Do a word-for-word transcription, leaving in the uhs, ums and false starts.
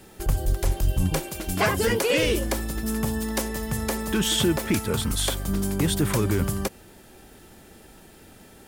Captain Key! Dus uh, Petersens. Erste Folge